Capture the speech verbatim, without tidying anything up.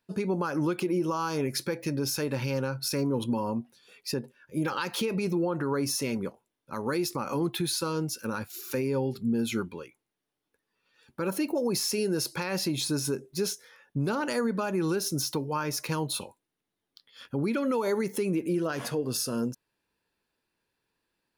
People might look at Eli and expect him to say to Hannah, Samuel's mom, he said, you know, I can't be the one to raise Samuel. I raised my own two sons and I failed miserably. But I think what we see in this passage is that just not everybody listens to wise counsel. And we don't know everything that Eli told his sons.